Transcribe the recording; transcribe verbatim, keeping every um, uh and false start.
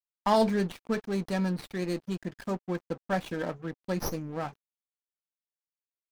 Aldridge quickly demonstrated he could cope with the pressure of replacing Russ.